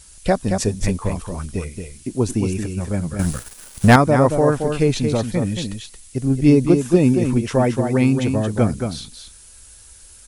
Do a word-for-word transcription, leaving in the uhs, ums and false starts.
Captain, said Pencroft one day, it was the eighth of November. Now that our fortifications are finished, it would be a good thing if we tried the range of our guns.